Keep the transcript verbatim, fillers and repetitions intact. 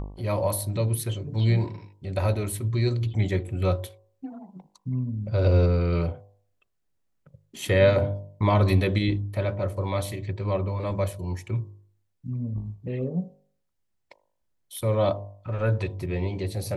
Ya aslında bu sefer bugün ya daha doğrusu bu yıl gitmeyecektim zaten. Hmm. Ee, şeye Mardin'de bir teleperformans şirketi vardı, ona başvurmuştum. Hmm. E? Sonra reddetti beni. Geçen sene